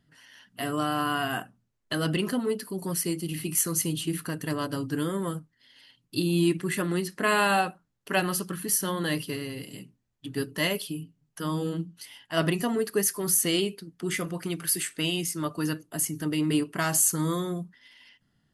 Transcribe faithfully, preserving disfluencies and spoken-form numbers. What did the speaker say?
Ela, ela brinca muito com o conceito de ficção científica atrelada ao drama e puxa muito para para nossa profissão, né, que é de biotech. Então, ela brinca muito com esse conceito, puxa um pouquinho para o suspense, uma coisa assim também meio para ação.